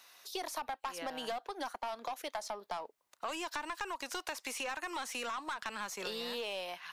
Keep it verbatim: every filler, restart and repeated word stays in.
Akhir sampai pas yeah. meninggal pun nggak ketahuan COVID, asal lu tahu. Oh iya, karena kan waktu itu tes P C R kan masih lama kan hasilnya. Iya,